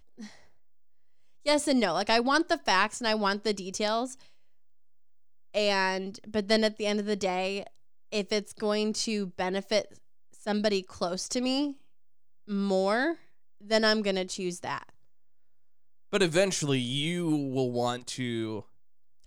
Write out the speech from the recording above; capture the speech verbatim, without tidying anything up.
yes and no. Like, I want the facts and I want the details. And, but then at the end of the day, if it's going to benefit somebody close to me more, then I'm going to choose that. But eventually you will want to